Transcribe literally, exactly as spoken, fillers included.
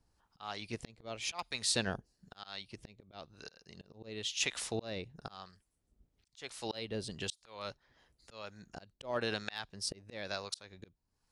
Uh, you could think about a shopping center. Uh, you could think about the you know the latest Chick-fil-A. Um, Chick-fil-A doesn't just throw a throw a, a dart at a map and say, "There, that looks like a good